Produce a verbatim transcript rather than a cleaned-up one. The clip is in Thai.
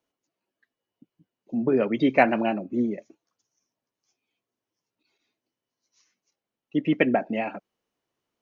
ผมเบื่อวิธีการทำงานของพี่อ่ะที่พี่เป็นแบบเนี้ยครับ